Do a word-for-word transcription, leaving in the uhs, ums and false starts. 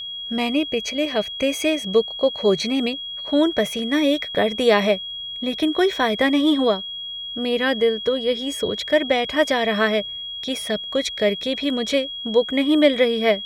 मैंने पिछले हफ्ते से इस बुक को खोजने में ख़ून पसीना एक कर दिया है, लेकिन कोई फायदा नहीं हुआ। मेरा दिल तो यही सोचकर बैठा जा रहा है कि सब कुछ करके भी मुझे बुक नहीं मिल रही है।